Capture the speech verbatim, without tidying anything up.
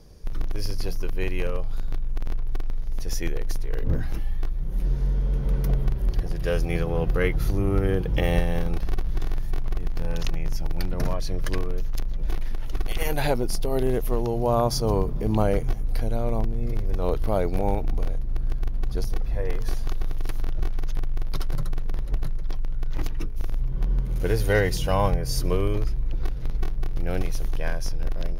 This is just a video to see the exterior, because it does need a little brake fluid, and it does need some window washing fluid, and I haven't started it for a little while, so it might cut out on me, even though it probably won't, but just in case. But it's very strong, it's smooth. You know, I need some gas in it right now.